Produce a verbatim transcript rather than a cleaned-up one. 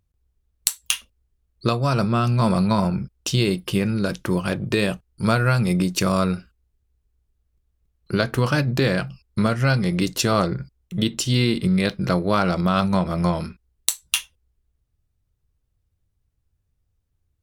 Lawala ma angom angom tye i kin latuke adek ma rangigi col. Latuke adek ma rangigi col gitye i nget lawala ma angom angom.